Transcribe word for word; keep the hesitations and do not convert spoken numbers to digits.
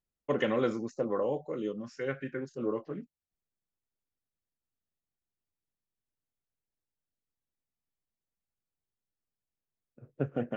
Porque no les gusta el brócoli o no sé, ¿a ti te gusta el brócoli?